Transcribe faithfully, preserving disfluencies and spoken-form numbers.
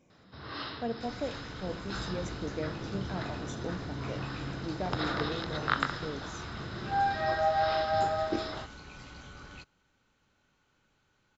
But the profit for this year's program came out of its own pocket, without revealing more details.